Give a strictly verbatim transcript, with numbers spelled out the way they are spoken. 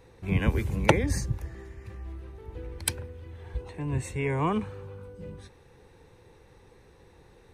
unit we can use. Turn this here on.